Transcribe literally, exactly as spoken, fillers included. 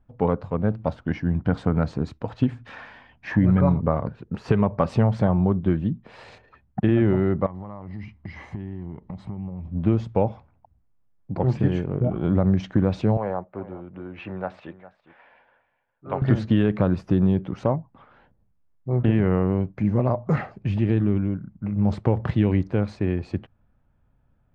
pour être honnête, parce que je suis une personne assez sportive. Je suis même, D'accord? bah, c'est ma passion, c'est un mode de vie. Et D'accord. euh, bah, voilà, je, je fais euh, en ce moment deux sports. Donc, Ok, c'est super. euh, la musculation et un peu de, de gymnastique. Donc, tout ce Ok, qui est calisthénie, tout ça. Et ok. euh, puis voilà, je dirais le, le- le- mon sport prioritaire, c'est c'est tout.